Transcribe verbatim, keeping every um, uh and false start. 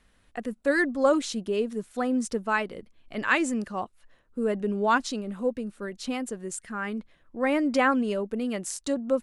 At the third blow she gave, the flames divided, and Eisenkopf, who had been watching and hoping for a chance of this kind, ran down the opening and stood before